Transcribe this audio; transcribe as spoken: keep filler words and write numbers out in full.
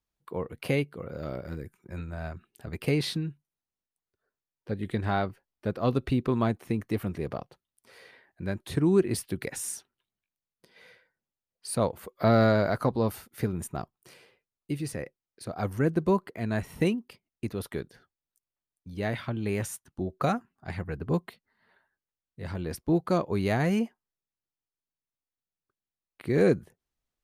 or a cake or uh, in uh, a vacation that you can have that other people might think differently about. And then tror is to guess. So uh, a couple of fill-ins now. If you say, so I've read the book and I think it was good. Jeg har lest boka. I have read the book. Jeg har lest boka, og jeg... Good.